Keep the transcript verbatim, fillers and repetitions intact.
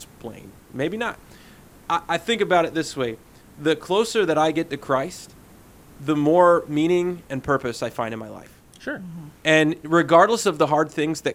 explain. Maybe not. I, I think about it this way. The closer that I get to Christ, the more meaning and purpose I find in my life. Sure. Mm-hmm. And regardless of the hard things that